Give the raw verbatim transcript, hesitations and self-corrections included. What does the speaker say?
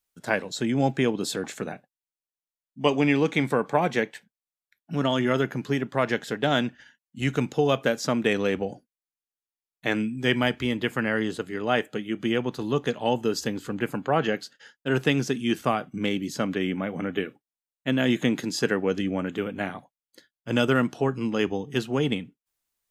the title. So you won't be able to search for that. But when you're looking for a project, when all your other completed projects are done, you can pull up that someday label. And they might be in different areas of your life, but you'll be able to look at all of those things from different projects that are things that you thought maybe someday you might want to do. And now you can consider whether you want to do it now. Another important label is waiting.